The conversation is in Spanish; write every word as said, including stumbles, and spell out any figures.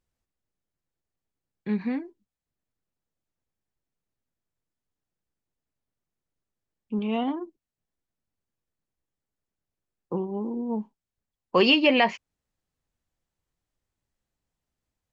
Ujú. Ya. Uh. Oye, y en la